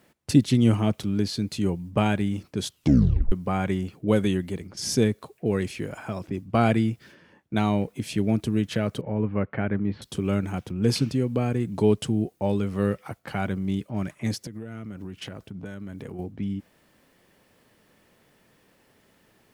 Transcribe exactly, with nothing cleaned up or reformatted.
teaching you how to listen to your body, the story of your body, whether you're getting sick or if you're a healthy body. Now, if you want to reach out to Oliver Academy to learn how to listen to your body, go to Oliver Academy on Instagram and reach out to them, and there will be